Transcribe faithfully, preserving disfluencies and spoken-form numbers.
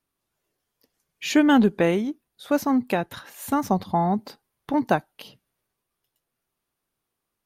Chemin de Peille, soixante-quatre, cinq cent trente Pontacq